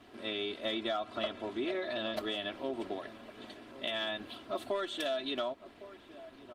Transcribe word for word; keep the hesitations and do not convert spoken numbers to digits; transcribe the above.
a, a dowel clamp over here and then ran it overboard. And of course, uh, you know,